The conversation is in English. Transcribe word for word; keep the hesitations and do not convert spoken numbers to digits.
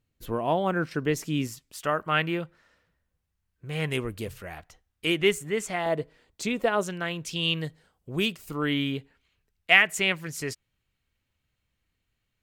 were all under Trubisky's start, mind you. Man, they were gift wrapped. It, this this had two thousand nineteen week three at San Francisco.